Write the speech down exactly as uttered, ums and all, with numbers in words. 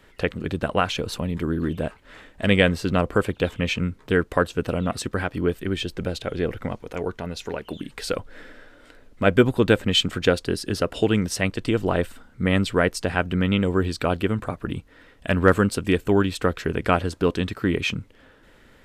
technically did that last show, so I need to reread that. And again, this is not a perfect definition. There are parts of it that I'm not super happy with. It was just the best I was able to come up with. I worked on this for like a week. So my biblical definition for justice is upholding the sanctity of life, man's rights to have dominion over his God-given property, and reverence of the authority structure that God has built into creation.